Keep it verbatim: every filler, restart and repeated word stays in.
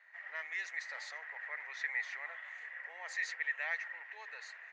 na mesma estação, conforme você menciona, com acessibilidade, com todas